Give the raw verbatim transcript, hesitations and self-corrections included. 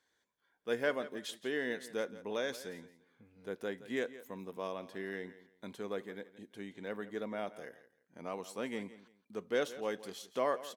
They haven't experienced that blessing mm-hmm. that they get from the volunteering until they can, until you can ever get them out there. And I was thinking the best way to start